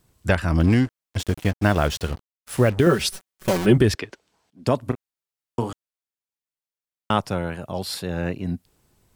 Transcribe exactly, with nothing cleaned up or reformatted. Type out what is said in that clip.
Daar gaan we nu een stukje naar luisteren. Fred Durst van Limp Bizkit. Dat later als uh, in